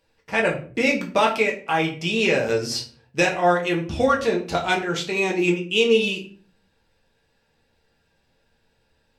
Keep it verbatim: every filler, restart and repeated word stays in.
kind of big bucket ideas that are important to understand in any